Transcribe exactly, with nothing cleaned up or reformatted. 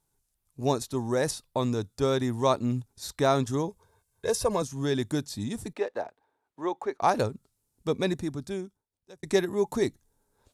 wants to rest on the dirty, rotten scoundrel. There's someone's really good to you. You forget that real quick. I don't, but many people do. They forget it real quick.